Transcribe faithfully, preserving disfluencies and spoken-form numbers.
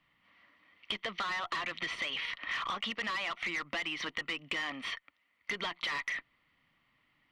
Get the vial out of the safe. I'll keep an eye out for your buddies with the big guns. Good luck, Jack.